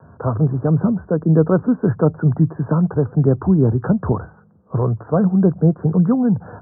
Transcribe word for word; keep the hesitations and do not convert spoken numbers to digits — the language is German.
trafen sich am Samstag in der Dreiflüsse-Stadt zum Diözesan-Treffen der Pueri Cantores. Rund zweihundert Mädchen und Jungen